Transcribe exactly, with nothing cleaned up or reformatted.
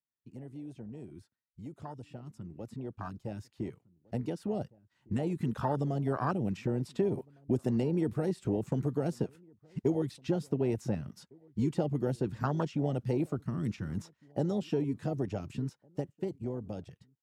The interviews or news, you call the shots on what's in your podcast queue. And guess what? Now you can call them on your auto insurance too, with the Name Your Price tool from Progressive. It works just the way it sounds. You tell Progressive how much you want to pay for car insurance, and they'll show you coverage options that fit your budget.